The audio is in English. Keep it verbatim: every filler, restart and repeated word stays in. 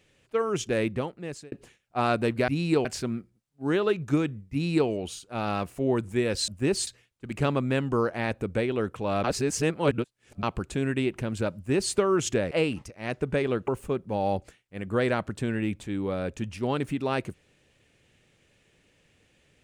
Thursday. Don't miss it. Uh, they've got deals, some really good deals uh, for this. This to become a member at the Baylor Club. It's an opportunity. It comes up this Thursday, eight at the Baylor for football, and a great opportunity to uh, to join if you'd like.